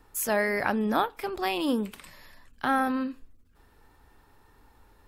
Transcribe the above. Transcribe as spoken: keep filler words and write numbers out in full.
So I'm not complaining. Um,